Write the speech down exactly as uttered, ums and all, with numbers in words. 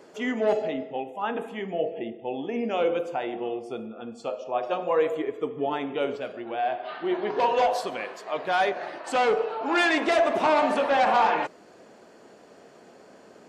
A few more people, find a few more people, lean over tables and, and such like. Don't worry if, you, if the wine goes everywhere. We, we've got lots of it, okay? So really get the palms of their hands.